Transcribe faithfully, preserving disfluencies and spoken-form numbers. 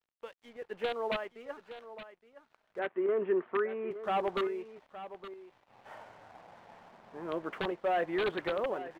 but you get the general idea. The general idea. Got the engine free, probably, probably, you know, over twenty-five years ago, and